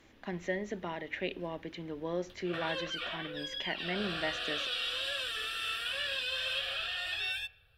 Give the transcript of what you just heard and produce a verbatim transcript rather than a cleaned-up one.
Concerns about a trade war between the world's two largest economies kept many investors